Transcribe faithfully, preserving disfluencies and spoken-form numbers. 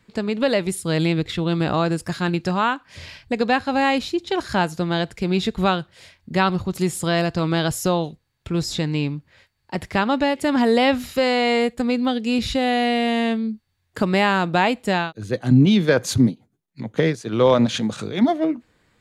תמיד בלב ישראלים וקשורים מאוד, אז ככה אני תוהה לגבי החוויה האישית שלך, זאת אומרת, כמי שכבר גר מחוץ לישראל, אתה אומר עשור פלוס שנים, עד כמה בעצם הלב אה, תמיד מרגיש אה, כמה הביתה? זה אני ועצמי, אוקיי? זה לא אנשים אחרים, אבל